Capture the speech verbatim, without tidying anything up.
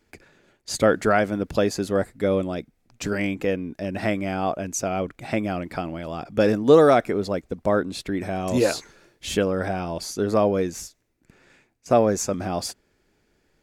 start driving to places where I could go and like drink and, and hang out. And so I would hang out in Conway a lot. But in Little Rock, it was like the Barton Street house, yeah. Schiller house. There's always, it's always some house.